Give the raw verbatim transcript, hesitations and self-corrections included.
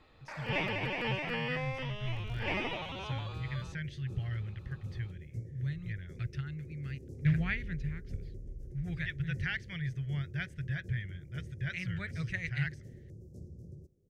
So you can essentially borrow into perpetuity. When you know a time that we might. Then why even taxes? Okay, yeah, but the tax money is the one. That's the debt payment. That's the debt and service. What, okay. Tax.